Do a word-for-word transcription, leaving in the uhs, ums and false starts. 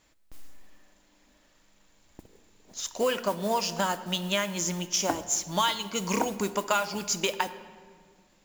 Сколько можно от меня не замечать? Маленькой группой покажу тебе опять.